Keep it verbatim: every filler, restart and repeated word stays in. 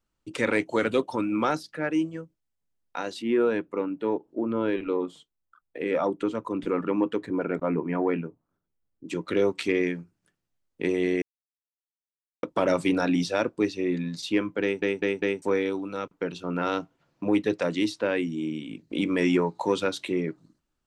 y que recuerdo con más cariño ha sido de pronto uno de los eh, autos a control remoto que me regaló mi abuelo. Yo creo que eh, para finalizar, pues él siempre fue una persona muy detallista y, y me dio cosas que